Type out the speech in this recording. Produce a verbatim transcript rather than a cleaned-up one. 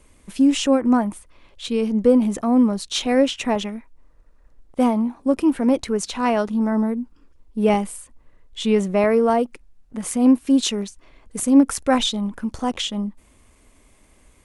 A few short months, she had been his own most cherished treasure. Then, looking from it to his child, he murmured, "Yes, she is very like, the same features, the same expression, complexion."